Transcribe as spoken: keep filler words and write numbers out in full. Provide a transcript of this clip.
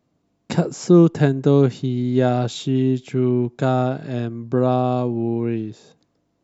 Katsu Tendon Hiyashi Chuka and Bratwurst